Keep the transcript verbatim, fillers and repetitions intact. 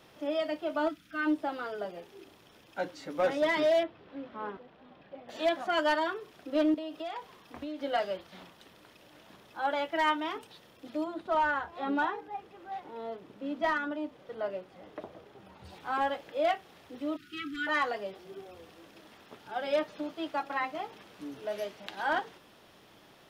ये देखिए बहुत कम सामान लगे। अच्छा बस एक हाँ एक सौ ग्राम भिंडी के बीज लगे और एकरा में दो सौ एम एल बीजा अमृत लगे और एक जूट के बोरा लगे और एक सूती कपड़ा के लगे और